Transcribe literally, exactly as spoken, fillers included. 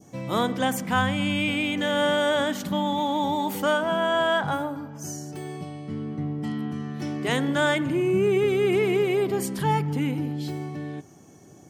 Und lass keine Strophe aus, denn dein Lied, es trägt dich